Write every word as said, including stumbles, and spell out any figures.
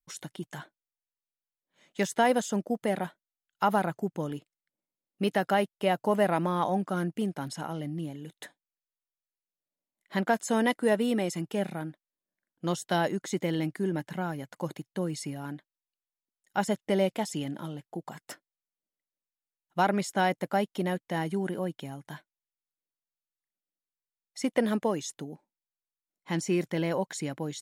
musta kita. Jos taivas on kupera, avara kupoli, mitä kaikkea kovera maa onkaan pintansa alle niellyt. Hän katsoo näkyä viimeisen kerran, nostaa yksitellen kylmät raajat kohti toisiaan, asettelee käsien alle kukat. Varmistaa, että kaikki näyttää juuri oikealta. Sitten hän poistuu. Hän siirtelee oksia pois